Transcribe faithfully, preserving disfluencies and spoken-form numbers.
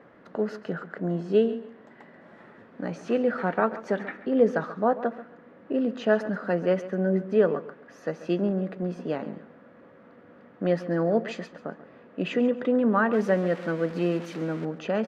московских князей носили характер или захватов, или частных хозяйственных сделок с соседними князьями. Местные общества еще не принимали заметного деятельного участия